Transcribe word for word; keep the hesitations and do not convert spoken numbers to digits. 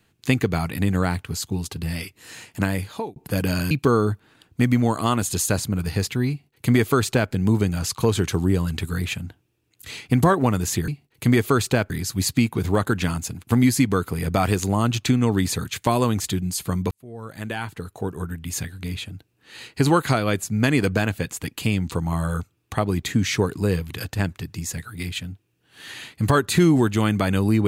think about and interact with schools today. And I hope that a deeper, maybe more honest assessment of the history can be a first step in moving us closer to real integration. In part one of the series, can be a first step, we speak with Rucker Johnson from U C Berkeley about his longitudinal research following students from before and after court-ordered desegregation. His work highlights many of the benefits that came from our probably too short-lived attempt at desegregation. In part two, we're joined by Noliwe